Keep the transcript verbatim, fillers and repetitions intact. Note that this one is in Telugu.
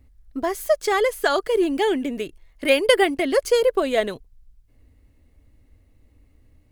బస్సు చాలా సౌకర్యంగా ఉండింది, రెండు గంటల్లో చేరిపోయాను.